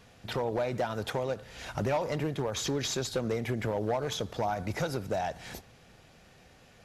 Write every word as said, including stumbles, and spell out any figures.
throw away down the toilet, uh, they all enter into our sewage system, they enter into our water supply because of that.